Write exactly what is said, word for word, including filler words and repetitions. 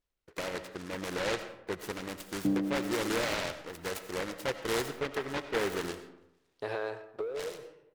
estava tipo, no meu melhor condicionamento físico, eu fazia ali a, os dez quilômetros a treze ponto alguma coisa ali. Aham, uhum.